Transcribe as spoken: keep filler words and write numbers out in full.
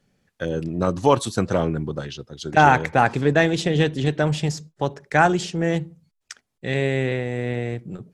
na dworcu centralnym bodajże. Także tak, gdzie... tak. Wydaje mi się, że, że tam się spotkaliśmy. Yy, no,